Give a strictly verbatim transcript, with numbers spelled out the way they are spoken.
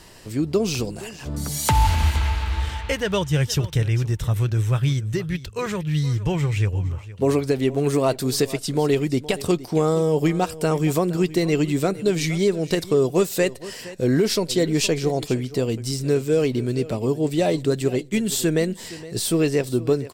Vue dans ce journal. Et d'abord direction Calais où des travaux de voirie débutent aujourd'hui. Bonjour Jérôme. Bonjour Xavier, bonjour à tous. Effectivement, les rues des Quatre Coins, rue Martin, rue Van Gruten et rue du vingt-neuf juillet vont être refaites. Le chantier a lieu chaque jour entre huit heures et dix-neuf heures. Il est mené par Eurovia. Il doit durer une semaine sous réserve de bonnes